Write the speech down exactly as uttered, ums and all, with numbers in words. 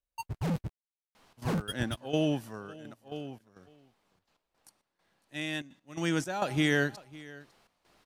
Over and over and over. And when we was out here,